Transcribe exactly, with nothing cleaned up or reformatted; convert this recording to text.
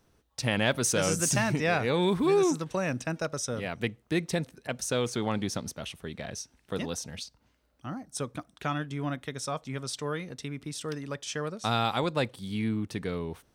ten episodes. This is the tenth, yeah. This is the plan, tenth episode. Yeah, big big tenth episode, so we want to do something special for you guys, for yeah. the listeners. All right. So, Connor, do you want to kick us off? Do you have a story, a T B P story that you'd like to share with us? Uh, I would like you to go